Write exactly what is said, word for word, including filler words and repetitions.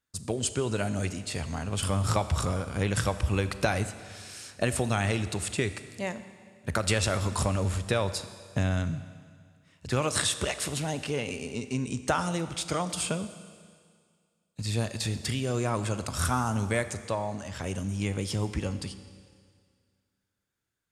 Bij ons speelde daar nooit iets, zeg maar. Dat was gewoon een grappige, hele grappige, leuke tijd. En ik vond haar een hele toffe chick. Ja. Ik had Jess eigenlijk ook gewoon over verteld. Um, en toen hadden we het gesprek volgens mij een keer in, in Italië op het strand of zo. En toen zei het een trio, ja, hoe zou dat dan gaan? Hoe werkt dat dan? En ga je dan hier, weet je, hoop je dan... Dat je...